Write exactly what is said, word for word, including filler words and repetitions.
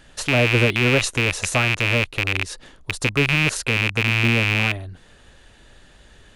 slaver that Eurystheus assigned to Hercules was to bring him the skin of the Nemean lion.